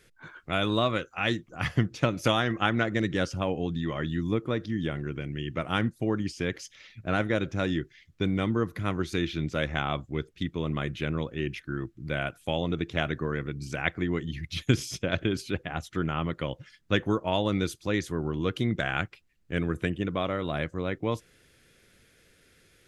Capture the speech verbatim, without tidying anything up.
I love it. I, I'm telling, so I'm, I'm not going to guess how old you are. You look like you're younger than me, but I'm forty-six. And I've got to tell you, the number of conversations I have with people in my general age group that fall into the category of exactly what you just said is astronomical. Like, we're all in this place where we're looking back and we're thinking about our life. We're like, well,